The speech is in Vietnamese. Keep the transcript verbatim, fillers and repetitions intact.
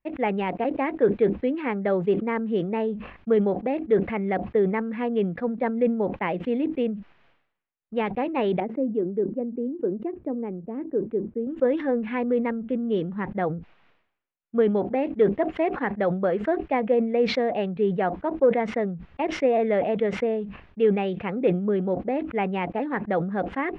bet là nhà cái cá cược trực tuyến hàng đầu Việt Nam hiện nay. mười một bet được thành lập từ năm hai nghìn không trăm lẻ một tại Philippines. Nhà cái này đã xây dựng được danh tiếng vững chắc trong ngành cá cược trực tuyến với hơn hai mươi năm kinh nghiệm hoạt động. mười một bet được cấp phép hoạt động bởi Volkswagen Leisure and Resort Corporation, F C L R C. Điều này khẳng định mười một bet là nhà cái hoạt động hợp pháp